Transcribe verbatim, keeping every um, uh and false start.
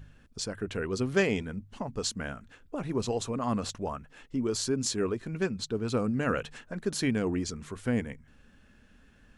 The secretary was a vain and pompous man, but he was also an honest one. He was sincerely convinced of his own merit, and could see no reason for feigning.